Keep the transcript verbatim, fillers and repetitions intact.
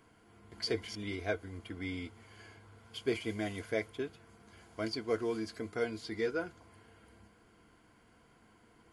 exceptionally having to be specially manufactured. Once you've got all these components together,